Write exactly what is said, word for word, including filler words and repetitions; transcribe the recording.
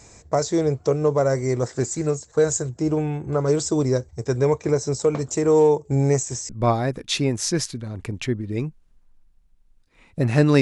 espacio y un entorno para que los vecinos puedan sentir un, una mayor seguridad. Entendemos que el ascensor lechero necesita... By that she insisted on contributing, and Henley